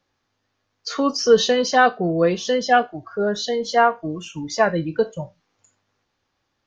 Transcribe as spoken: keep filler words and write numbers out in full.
粗刺深虾蛄为深虾蛄科深虾蛄属下的一个种。